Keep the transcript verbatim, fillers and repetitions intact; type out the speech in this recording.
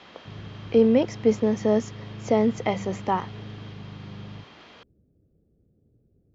It makes business sense as a start.